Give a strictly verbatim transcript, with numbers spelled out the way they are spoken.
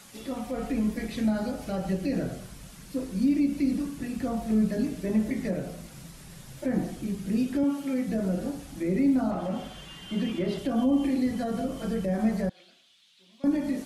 ಕಾಂಫರ್ಟ್ infection ಆಗೋ ಸಾಧ್ಯತೆ ಇರಲ್ಲ. ಸೊ ಈ ರೀತಿ ಇದು ಪ್ರೀಕಾಮ್ ಫ್ಲೂಯಿಡ್ ಅಲ್ಲಿ ಬೆನಿಫಿಟ್ ಇರಲ್ಲ. ಫ್ರೆಂಡ್ಸ್, ಈ ಪ್ರೀಕಾಮ್ ಫ್ಲೂಯಿಡ್ ಅನ್ನೋದು ವೆರಿ ನಾರ್ಮಲ್. ಇದು ಎಷ್ಟು ಅಮೌಂಟ್ ರಿಲೀಸ್ ಆದರೂ ಅದು ಡ್ಯಾಮೇಜ್ ಆಗಿಲ್ಲ. ತುಂಬಾ